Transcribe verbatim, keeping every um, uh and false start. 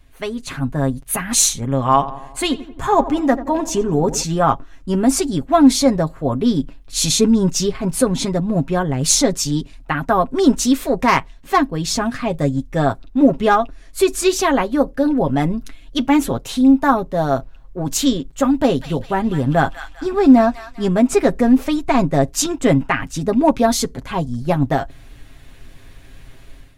非常的扎实了哦。所以炮兵的攻击逻辑哦，你们是以旺盛的火力实施面积和纵深的目标来射击，达到面积覆盖、范围伤害的一个目标。所以接下来又跟我们一般所听到的武器装备有关联了，因为呢，你们这个跟飞弹的精准打击的目标是不太一样的。